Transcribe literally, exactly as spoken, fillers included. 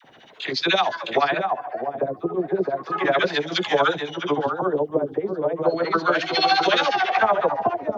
Kicks it out. Wide out. Wide out. Gavin into the corner. Into the corner. Right.